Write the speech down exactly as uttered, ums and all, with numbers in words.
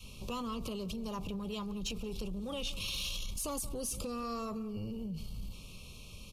Plan altele vin de la primăria municipiului Târgu Mureș. S-a spus că